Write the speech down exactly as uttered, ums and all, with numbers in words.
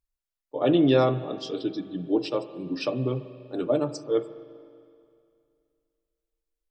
Vor einigen Jahren veranstaltete die Botschaft in Duschanbe eine Weihnachtsfeier